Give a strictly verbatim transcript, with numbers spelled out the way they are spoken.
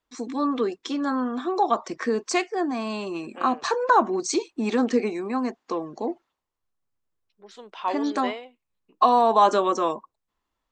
부분도 있기는 한 것 같아. 그 최근에 아 응. 판다 뭐지? 이름 되게 유명했던 거? 무슨 팬더 바본데? 어 맞아 맞아.